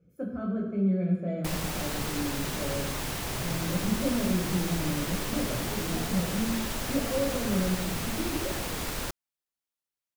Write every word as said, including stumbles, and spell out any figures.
What's the public thing you're going to say on the side of the